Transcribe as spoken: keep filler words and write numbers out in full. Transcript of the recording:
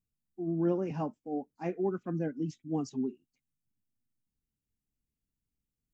really helpful. I order from there at least once a week.